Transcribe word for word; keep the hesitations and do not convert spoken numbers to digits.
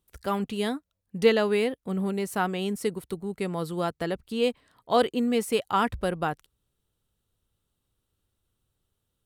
काउंटियाँ Delaware उन्होंने सामईन से गुफ्तगू के मौज़ूआत तलब किए और इनमें से आठ पर बात की।